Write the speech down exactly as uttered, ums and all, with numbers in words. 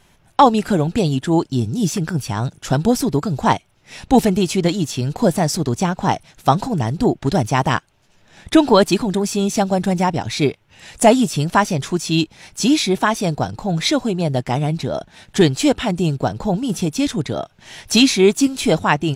奥密克戎变异株隐匿性更强，传播速度更快，部分地区的疫情扩散速度加快，防控难度不断加大。中国疾控中心相关专家表示，在疫情发现初期，及时发现管控社会面的感染者，准确判定管控密切接触者，及时精确划定